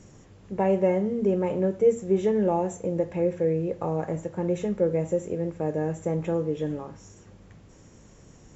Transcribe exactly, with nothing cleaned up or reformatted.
By then, they might notice vision loss in the periphery or, as the condition progresses even further, central vision loss.